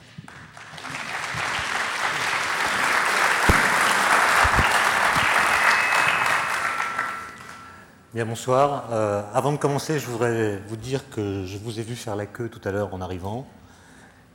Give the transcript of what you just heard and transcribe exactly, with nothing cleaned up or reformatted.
Bien, bonsoir. Euh, avant de commencer, je voudrais vous dire que je vous ai vu faire la queue tout à l'heure en arrivant.